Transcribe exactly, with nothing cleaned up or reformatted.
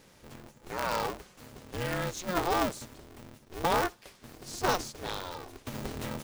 Now, here's your host, Mark Sosnow.